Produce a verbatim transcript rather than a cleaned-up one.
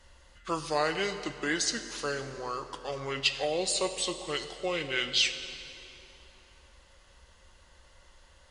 provided the basic framework on which all subsequent coinage